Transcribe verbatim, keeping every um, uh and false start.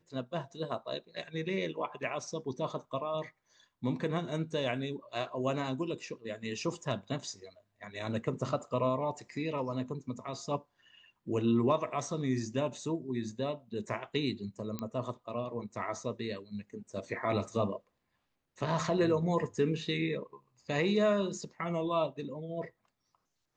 تنبهت لها. طيب يعني ليه الواحد يعصب وتاخذ قرار؟ ممكن هل انت يعني، وانا اقول لك شو يعني شفتها بنفسي انا، يعني انا كنت اخذت قرارات كثيره وانا كنت متعصب، والوضع اصلا يزداد سوء ويزداد تعقيد انت لما تاخذ قرار وانت عصبي او انك انت في حاله غضب. فخلي الامور تمشي. فهي سبحان الله هذه الامور